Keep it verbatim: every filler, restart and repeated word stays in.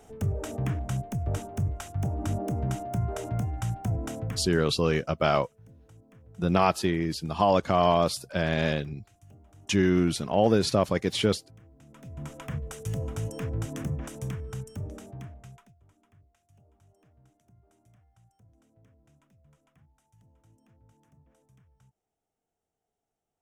seriously about the Nazis and the Holocaust and Jews and all this stuff. Like, it's just,